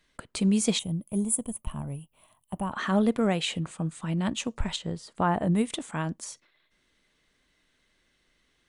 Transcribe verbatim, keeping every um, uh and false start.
to musician Elizabeth Parry about how liberation from financial pressures via a move to France